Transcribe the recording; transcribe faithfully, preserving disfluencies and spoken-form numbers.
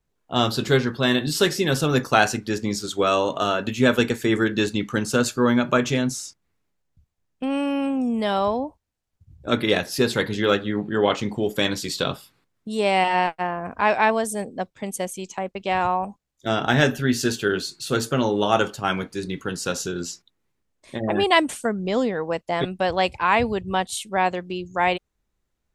Um, so Treasure Planet, just like you know some of the classic Disneys as well. Uh, did you have like a favorite Disney princess growing up by chance? Mm, no. Okay, yeah, see, that's right, because you're like you you're watching cool fantasy stuff. Yeah, I I wasn't a princessy type of gal. Uh, I had three sisters, so I spent a lot of time with Disney princesses. I And mean, I'm familiar with them, but like I would much rather be riding